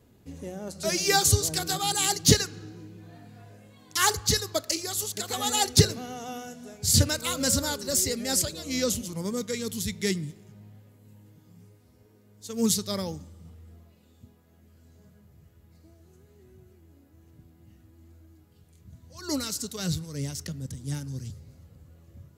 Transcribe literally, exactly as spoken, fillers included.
ኢየሱስ ከተባለ አልችልም አልችልም በቃ ኢየሱስ ከተባለ አልችልም ስመጣ መስማት ደስ የሚያሰኘኝ ኢየሱስ ነው በመገኘቱ ሲገኝ ስሙን ስጠራው ሁሉን አስተቶ ያስኖረኝ ያስቀመጠኝ ያኖረኝ